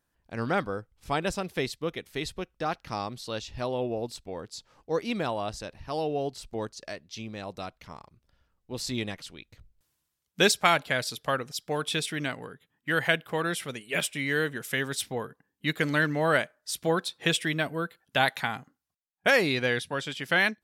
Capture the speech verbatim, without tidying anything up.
And remember, find us on Facebook at facebook.com slash hellowoldsports or email us at hellowoldsports at gmail dot com. We'll see you next week. This podcast is part of the Sports History Network, your headquarters for the yesteryear of your favorite sport. You can learn more at sports history network dot com. Hey there, sports history fan.